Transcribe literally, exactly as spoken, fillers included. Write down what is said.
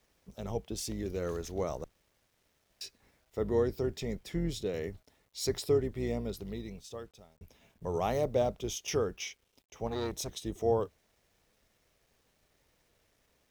and hope to see you there as well. February thirteenth, Tuesday, six thirty p.m. is the meeting start time. Moriah Baptist Church, twenty-eight sixty-four